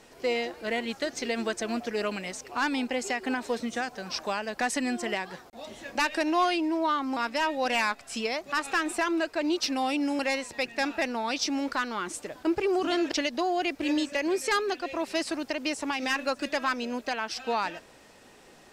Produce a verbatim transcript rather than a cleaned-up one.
de realitățile învățământului românesc. Am impresia că n-a fost niciodată în școală ca să ne înțeleagă. Dacă noi nu am avea o reacție, asta înseamnă că nici noi nu respectăm pe noi și munca noastră. În primul rând, cele două ore primite nu înseamnă că profesorul trebuie să mai meargă câteva minute la școală.